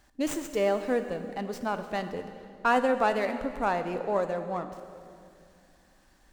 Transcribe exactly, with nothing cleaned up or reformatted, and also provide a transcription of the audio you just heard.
Missus Dale heard them, and was not offended, either by their impropriety or their warmth.